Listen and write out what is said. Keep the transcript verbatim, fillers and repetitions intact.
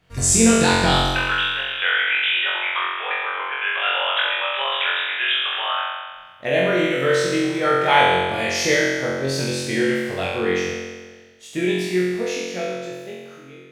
Casino dot com. At Emory University, we are guided by a shared purpose and a spirit of collaboration. Students here push each other to think